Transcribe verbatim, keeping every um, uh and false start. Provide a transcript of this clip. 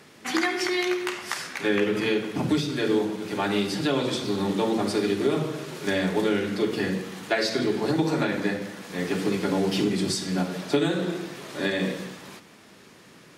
진영 씨. 네, 이렇게 바쁘신데도 이렇게 많이 찾아와 주셔서 너무, 너무 감사드리고요. 네, 오늘 또 이렇게 날씨도 좋고 행복한 날인데 네, 이렇게 보니까 너무 기분이 좋습니다. 저는 네,